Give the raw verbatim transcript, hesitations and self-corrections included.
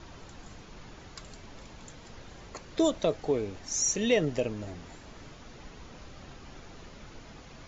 Кто такой Слендермен?